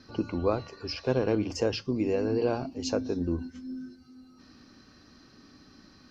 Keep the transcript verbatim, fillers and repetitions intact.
Estatutuak euskara erabiltzea eskubidea dela esaten du.